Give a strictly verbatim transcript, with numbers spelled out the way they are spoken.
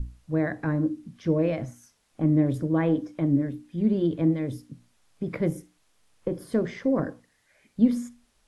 where I'm joyous and there's light and there's beauty and there's, because it's so short. You